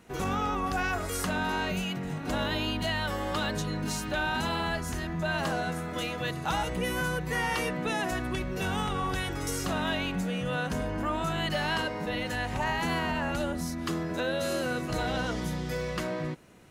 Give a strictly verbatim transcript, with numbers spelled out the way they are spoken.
Go outside, lie down watching the stars above. We would argue all day, but we knew inside we were brought up in a house of love.